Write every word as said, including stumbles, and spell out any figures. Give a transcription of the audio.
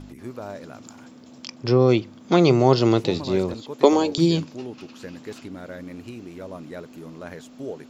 Джой, мы не можем это сделать. Помоги.